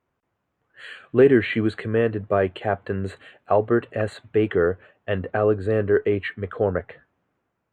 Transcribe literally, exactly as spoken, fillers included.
Later she was commanded by Captains Albert S. Baker and Alexander H. McCormick.